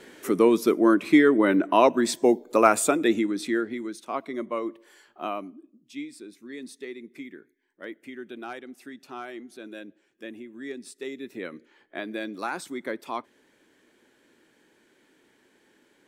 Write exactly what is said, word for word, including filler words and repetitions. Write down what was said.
For those that weren't here, when Aubrey spoke the last Sunday he was here, he was talking about um, Jesus reinstating Peter, right? Peter denied him three times, and then, then he reinstated him. And then last week I talked